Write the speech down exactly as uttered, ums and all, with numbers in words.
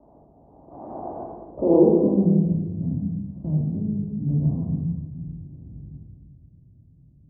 Плохо учишься. Ходить два.